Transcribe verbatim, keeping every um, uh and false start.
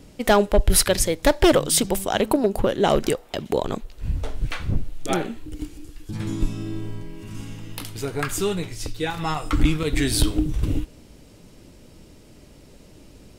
un po' più scarsetta, però si può fare, comunque l'audio è buono. Vai. Mm. Questa canzone che si chiama Viva Gesù.